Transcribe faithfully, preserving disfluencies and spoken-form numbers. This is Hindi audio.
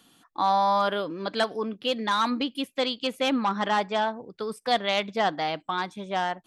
और मतलब उनके नाम भी किस तरीके से, महाराजा, तो उसका रेट ज्यादा है, पांच हजार।